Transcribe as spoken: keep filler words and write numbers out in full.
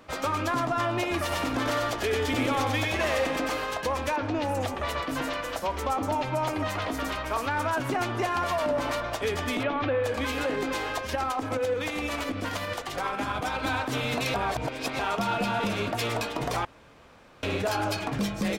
Carnaval Santiago, et puis en défilé, Charles-Fleury, Carnaval Martinique, Carnaval Haïti,